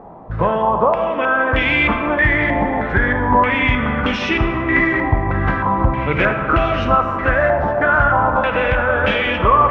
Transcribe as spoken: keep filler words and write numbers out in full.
Подомерітний ти в моїй душі, де кожна стежка веде до